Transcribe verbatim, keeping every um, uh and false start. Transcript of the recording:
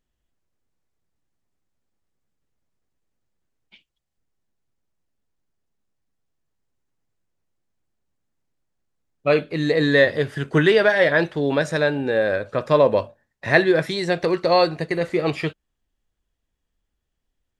طيب ال ال في الكليه بقى، يعني انتوا مثلا آه، كطلبه، هل بيبقى فيه زي ما انت قلت اه انت كده في انشطه